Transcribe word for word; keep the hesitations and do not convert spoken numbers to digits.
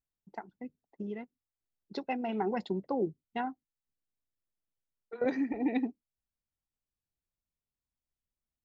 Trọng trách tí đấy. Chúc em may mắn và trúng tủ nhá. Ừ.